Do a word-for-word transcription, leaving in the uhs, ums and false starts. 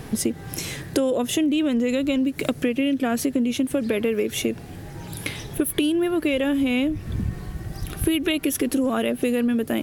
सी। तो option D बन जाएगा, can be operated in classic condition for better wave shape. Fifteen में वो कह रहा है फीडबैक किसके थ्रू आ रहा है, फिगर में बताएं।